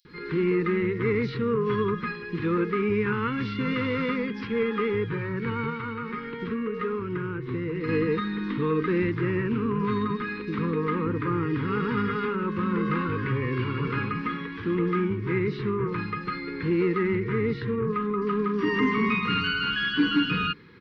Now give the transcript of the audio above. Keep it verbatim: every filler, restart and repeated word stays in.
ফিরে এসো যদি আসে ছেলেবেলা, দুজনাতে হবে যেন ঘর বাঁধা বাঁধা বেলা। তুমি এসো ফিরে এসো।